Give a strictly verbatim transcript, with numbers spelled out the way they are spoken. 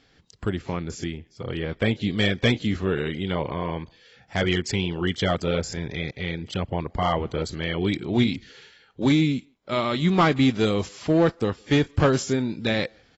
pretty fun to see. So yeah, thank you, man. Thank you for, you know, um, having your team reach out to us and, and, and jump on the pod with us, man. We, we, we, uh, you might be the fourth or fifth person that